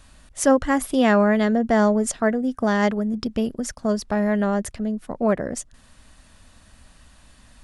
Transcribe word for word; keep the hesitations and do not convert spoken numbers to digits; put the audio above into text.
So passed the hour, and Emma Bell was heartily glad when the debate was closed by our nods coming for orders.